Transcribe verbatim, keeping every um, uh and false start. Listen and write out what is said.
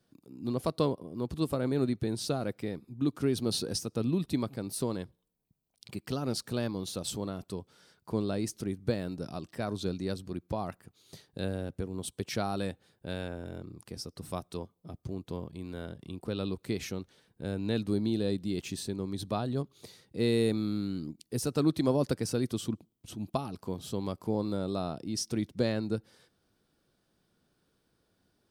non ho, fatto, non ho potuto fare a meno di pensare che Blue Christmas è stata l'ultima canzone che Clarence Clemons ha suonato con la E Street Band al Carousel di Asbury Park eh, per uno speciale eh, che è stato fatto appunto in, in quella location eh, nel duemiladieci, se non mi sbaglio. E, mh, è stata l'ultima volta che è salito sul, su un palco, insomma, con la E Street Band.